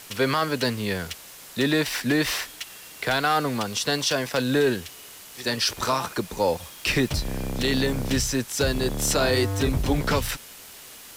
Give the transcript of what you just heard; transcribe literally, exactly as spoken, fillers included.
Wem haben wir denn hier? Lilith, Liv? Keine Ahnung, Mann. Ich nenne dich einfach Lil. Wie dein Sprachgebrauch. Kid. Lil visiert seine Zeit im Bunker.